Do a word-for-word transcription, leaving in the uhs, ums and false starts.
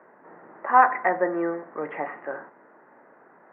Park Avenue, Rochester.